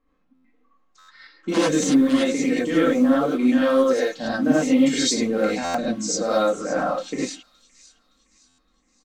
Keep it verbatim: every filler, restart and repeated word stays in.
Yeah, this is what I think of doing now that we know that um, nothing interesting really happens above about fifty.